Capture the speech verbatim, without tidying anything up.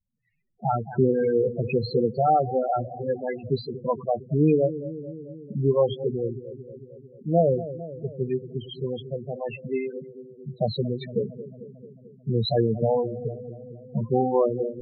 há que aquecer a casa, há que é mais difícil de procurar comida, e eu gosto de mas eu acredito que as pessoas quando estão mais frias façam mais coisas, não saiam de casa, na rua.